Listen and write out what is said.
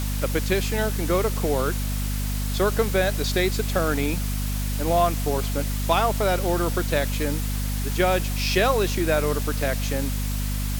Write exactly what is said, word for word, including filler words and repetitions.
a petitioner can go to court, circumvent the state's attorney and law enforcement, file for that order of protection. The judge shall issue that order of protection,